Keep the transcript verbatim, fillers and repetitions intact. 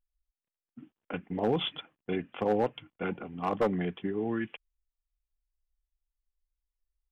At most, they thought that another meteorite